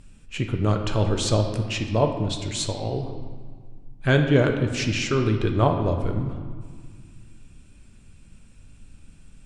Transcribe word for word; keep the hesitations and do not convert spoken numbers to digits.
She could not tell herself that she loved Mister Saul, and yet if she surely did not love him,